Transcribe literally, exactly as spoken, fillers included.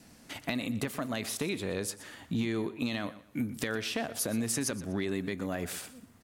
And in different life stages, you, you know, there are shifts. And this is a really big life